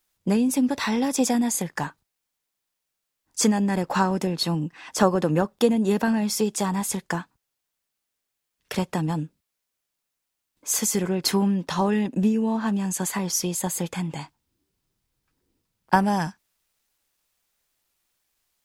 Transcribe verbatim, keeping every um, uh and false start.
내 인생도 달라지지 않았을까? 지난날의 과오들 중 적어도 몇 개는 예방할 수 있지 않았을까? 그랬다면 스스로를 좀 덜 미워하면서 살 수 있었을 텐데. 아마